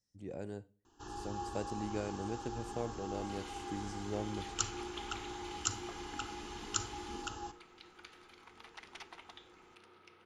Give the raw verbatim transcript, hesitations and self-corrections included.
die eine Saison zweite Liga in der Mitte performt und dann jetzt diese Saison mit